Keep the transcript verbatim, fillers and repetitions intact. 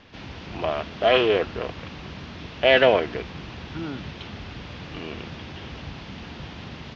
maka itu edo itu. Hmm.